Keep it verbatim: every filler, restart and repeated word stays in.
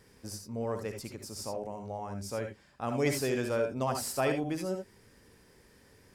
more of their tickets are sold online. So um, we see it as a nice stable business.